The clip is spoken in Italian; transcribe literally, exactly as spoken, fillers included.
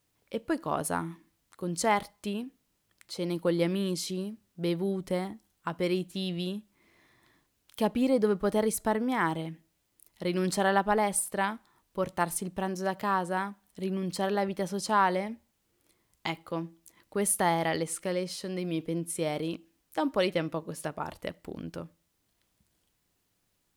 E poi cosa? Concerti? Cene con gli amici? Bevute? Aperitivi? Capire dove poter risparmiare? Rinunciare alla palestra? Portarsi il pranzo da casa? Rinunciare alla vita sociale? Ecco, questa era l'escalation dei miei pensieri da un po' di tempo a questa parte, appunto.